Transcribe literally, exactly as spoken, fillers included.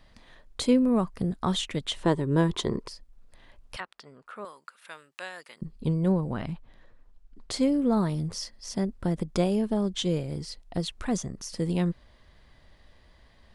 Two Moroccan ostrich feather merchants, Captain Krog from Bergen in Norway, two lions sent by the Dey of Algiers as presents to the Emperor.